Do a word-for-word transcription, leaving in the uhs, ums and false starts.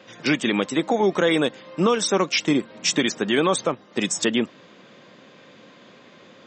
Жители материковой Украины ноль сорок четыре четыреста девяносто тридцать один.